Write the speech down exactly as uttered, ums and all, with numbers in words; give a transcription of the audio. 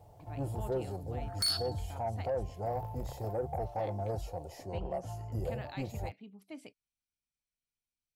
Bu sefer de şantajla bir şeyler koparmaya çalışıyorlar diye birçok